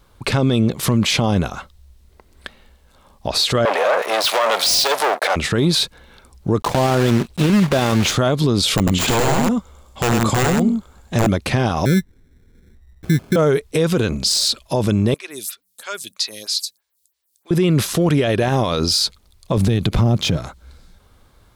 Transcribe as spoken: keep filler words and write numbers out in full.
coming from China. Australia is one of several countries requiring inbound travellers from China, Hong Kong and Macau to show evidence of a negative COVID test within forty-eight hours of their departure.